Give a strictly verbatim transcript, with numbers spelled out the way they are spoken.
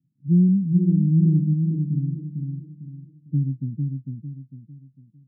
Then you will never, never, never, never, never, never, never, never, never, never, never,